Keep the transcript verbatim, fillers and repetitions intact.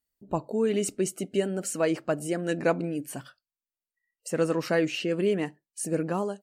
упокоились постепенно в своих подземных гробницах. Всеразрушающее время свергало